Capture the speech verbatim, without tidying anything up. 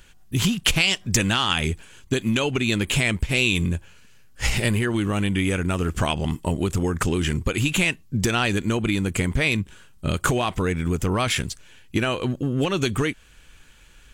He can't deny that nobody in the campaign, and here we run into yet another problem with the word collusion, but he can't deny that nobody in the campaign uh, cooperated with the Russians. You know, one of the great